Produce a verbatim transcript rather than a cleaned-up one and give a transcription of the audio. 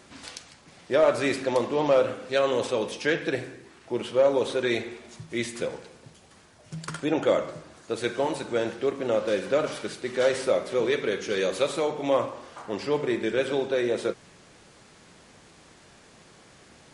Jāatzīst, ka man tomēr jānosauc četri, kurus vēlos arī izcelt. Pirmkārt, tas ir konsekventi turpinātais darbs, kas tika aizsākts vēl iepriekšējā sasaukumā un šobrīd ir rezultējies ar